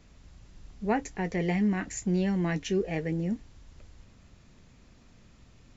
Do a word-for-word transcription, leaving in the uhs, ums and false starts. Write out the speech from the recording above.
what are the landmarks near Maju Avenue